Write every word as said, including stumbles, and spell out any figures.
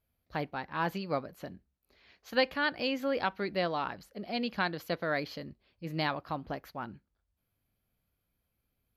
played by Ozzy Robertson. So they can't easily uproot their lives, and any kind of separation is now a complex one.